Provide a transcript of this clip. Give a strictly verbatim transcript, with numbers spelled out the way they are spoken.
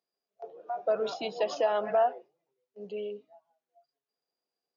wa rushyishyashyamba ndi